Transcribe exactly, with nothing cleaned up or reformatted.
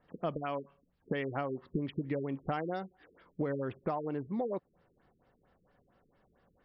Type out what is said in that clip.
about, say, how things should go in China, where Stalin is more